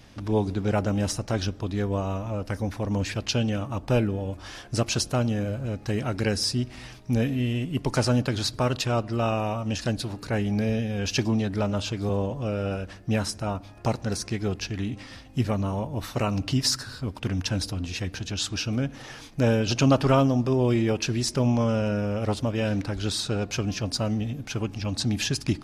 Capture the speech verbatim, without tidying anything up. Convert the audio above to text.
Było, gdyby Rada Miasta także podjęła taką formę oświadczenia, apelu o zaprzestanie tej agresji i, i pokazanie także wsparcia dla mieszkańców Ukrainy, szczególnie dla naszego miasta partnerskiego, czyli Iwano-Frankivsk, o którym często dzisiaj przecież słyszymy. Rzeczą naturalną było i oczywistą, rozmawiałem także z przewodniczącymi, przewodniczącymi wszystkich